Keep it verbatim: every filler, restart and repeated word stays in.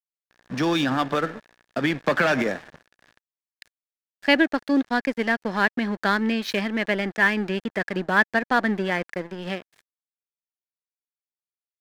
जो यहाँ पर अभी पकड़ा गया है। खैबर पख्तूनख्वा के जिला कोहाट में हुकाम ने शहर में वैलेंटाइन डे की तकरीबात पर पाबंदी आयद कर दी है।